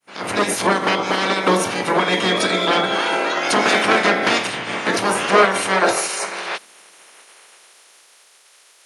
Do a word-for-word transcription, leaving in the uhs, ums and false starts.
Place where Bob Marley and those people, when they came to England to make reggae big, it was there first.